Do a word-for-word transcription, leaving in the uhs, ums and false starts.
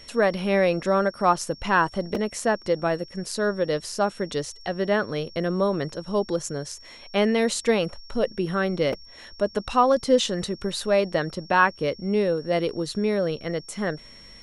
red herring drawn across the path had been accepted by the conservative suffragists evidently in a moment of hopelessness, and their strength put behind it. But the politician to persuade them to back it knew that it was merely an attempt